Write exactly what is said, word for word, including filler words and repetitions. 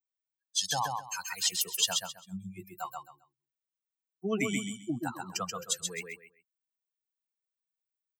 直到他开始走上音乐的道路，玻璃误打误撞成为